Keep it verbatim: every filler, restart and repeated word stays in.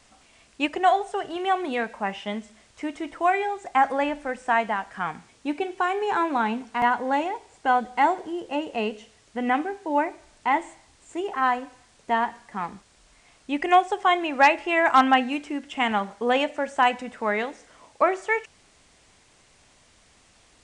You can also email me your questions to tutorials at leah forsai dot com. You can find me online at Leah, spelled L E A H, the number four, S C I dot com. You can also find me right here on my YouTube channel, Leah Forsai Tutorials, or search